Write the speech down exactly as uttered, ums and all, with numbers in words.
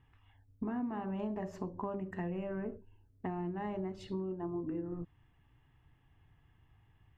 Mama ameenda sokoni Kalerwe na wanaye Nashimu na Mubiru.